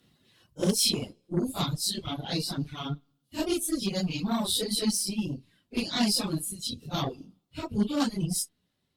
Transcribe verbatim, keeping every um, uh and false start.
而且无法自拔地爱上她。她被自己的美貌深深吸引，并爱上了自己的倒影。她不断地凝视